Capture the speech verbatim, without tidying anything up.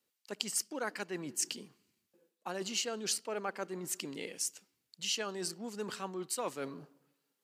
taki spór akademicki, ale dzisiaj on już sporem akademickim nie jest. Dzisiaj on jest głównym hamulcowym